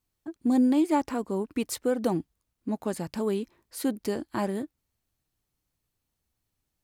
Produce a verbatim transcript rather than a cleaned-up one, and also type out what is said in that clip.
मोननै जाथावगौ पिट्सफोर दं, मख'जाथावयै शुद्ध आरो